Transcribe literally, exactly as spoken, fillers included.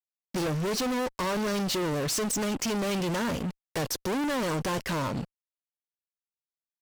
The original online jeweler since nineteen ninety-nine. That's Blue Nile dot com.